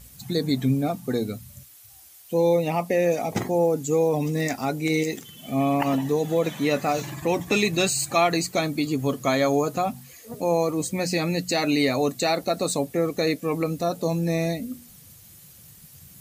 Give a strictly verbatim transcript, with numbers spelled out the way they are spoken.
इसके लिए भी ढूंढना पड़ेगा। तो यहाँ पे आपको जो हमने आगे दो बोर्ड किया था, टोटली दस कार्ड इसका एम पी जी फोर का आया हुआ था और उसमें से हमने चार लिया और चार का तो सॉफ्टवेयर का ही प्रॉब्लम था, तो हमने